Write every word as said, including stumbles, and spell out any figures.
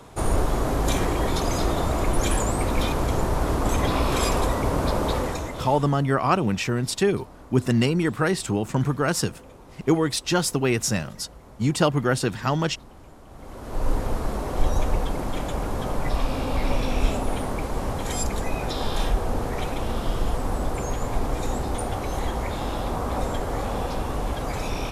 Call them on your auto insurance too, with the Name Your Price tool from Progressive. It works just the way it sounds. You tell Progressive how much...